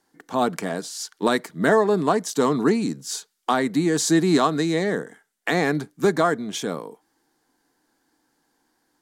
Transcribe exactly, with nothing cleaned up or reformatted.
Podcasts like Marilyn Lightstone Reads, Idea City on the Air, and The Garden Show.